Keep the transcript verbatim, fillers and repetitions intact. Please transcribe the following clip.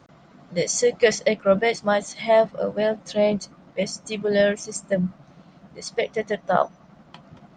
The circus acrobats must have a well-trained vestibular system, the spectator thought.